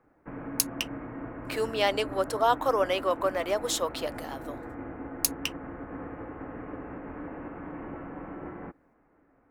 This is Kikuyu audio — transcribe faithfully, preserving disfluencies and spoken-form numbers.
Kiumia nĩguo tũgakorwo na igongona rĩa gũcokia ngatho.